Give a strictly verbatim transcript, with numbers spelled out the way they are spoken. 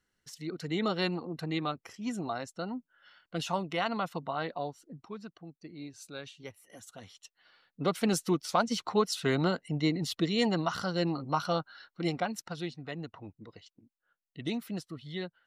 dass wir Unternehmerinnen und Unternehmer Krisen meistern, dann schau gerne mal vorbei auf impulse.de slash jetzt erst recht. Und dort findest du zwanzig Kurzfilme, in denen inspirierende Macherinnen und Macher von ihren ganz persönlichen Wendepunkten berichten. Den Link findest du hier